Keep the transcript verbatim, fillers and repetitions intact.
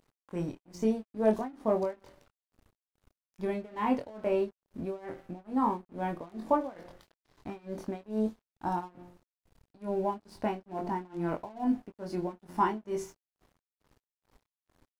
the, see, you are going forward. During the night or day, you are moving on, you are going forward. And maybe um, you want to spend more time on your own because you want to find this